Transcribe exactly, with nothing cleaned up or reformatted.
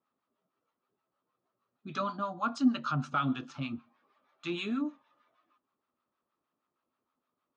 We don't know what's in the confounded thing. Do you?